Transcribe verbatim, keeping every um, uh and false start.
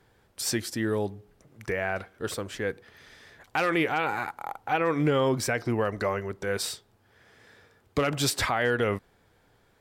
sixty-year-old dad or some shit. I don't need, I, I don't know exactly where I'm going with this, but I'm just tired of